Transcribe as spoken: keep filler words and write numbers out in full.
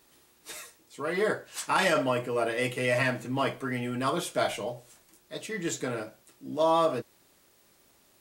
It's right here. I am Mike Galletta, aka Hamilton Mike, bringing you another special that you're just going to love.